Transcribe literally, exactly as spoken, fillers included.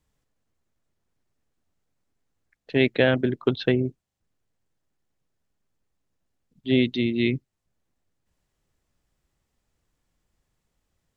ठीक है, बिल्कुल सही। जी जी जी।